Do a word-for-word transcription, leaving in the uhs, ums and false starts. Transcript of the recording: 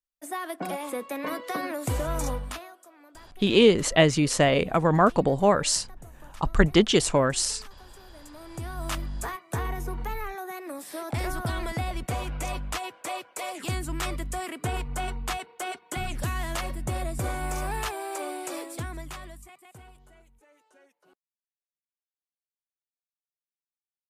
He is, as you say, a remarkable horse, a prodigious horse.